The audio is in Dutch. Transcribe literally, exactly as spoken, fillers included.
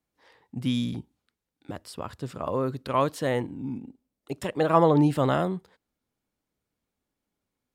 die met zwarte vrouwen getrouwd zijn. Ik trek me er allemaal niet van aan.